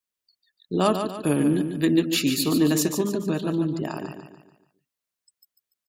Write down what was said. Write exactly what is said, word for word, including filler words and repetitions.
Lord Erne venne ucciso nella seconda guerra mondiale.